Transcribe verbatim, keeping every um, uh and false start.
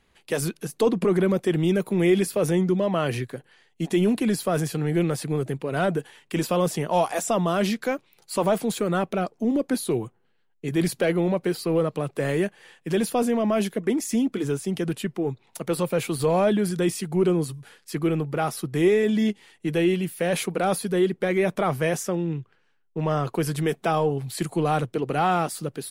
Que as, todo o programa termina com eles fazendo uma mágica. E tem um que eles fazem, se eu não me engano, na segunda temporada, que eles falam assim, ó, essa mágica só vai funcionar pra uma pessoa. E daí eles pegam uma pessoa na plateia, e daí eles fazem uma mágica bem simples, assim, que é do tipo, a pessoa fecha os olhos, e daí segura, nos, segura no braço dele, e daí ele fecha o braço, e daí ele pega e atravessa um, uma coisa de metal circular pelo braço da pessoa.